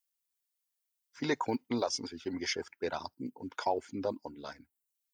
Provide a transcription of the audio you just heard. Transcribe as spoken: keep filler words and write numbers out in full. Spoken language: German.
Viele Kunden lassen sich im Geschäft beraten und kaufen dann online.